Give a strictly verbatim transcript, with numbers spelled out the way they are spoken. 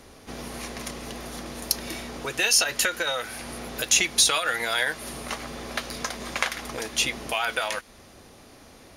With this, I took a, a cheap soldering iron, a cheap five dollar